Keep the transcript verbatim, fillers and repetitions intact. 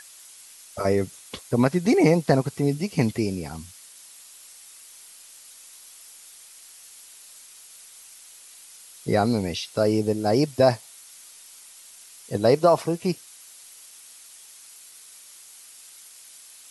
طيب. طب ما تديني هنت، انا كنت مديك هنتين يا عم. يا عم ماشي. طيب اللعيب ده، اللعيب ده افريقي؟